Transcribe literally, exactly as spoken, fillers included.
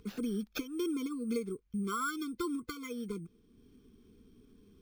ಸರಿ ಚೆಂಡಿನ ಮೇಲೆ ಉಗ್ಳಿದ್ರು. ನಾನಂತೂ ಮುಟ್ಟಲ್ಲ ಈಗ.